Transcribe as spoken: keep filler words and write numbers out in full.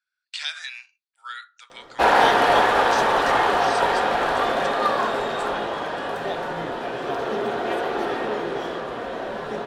Kevin wrote the book on